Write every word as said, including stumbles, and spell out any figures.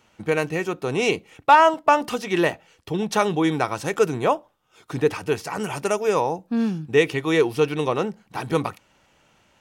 남편한테 해줬더니 빵빵 터지길래 동창 모임 나가서 했거든요. 근데 다들 싸늘하더라고요. 음. 내 개그에 웃어주는 거는 남편밖에.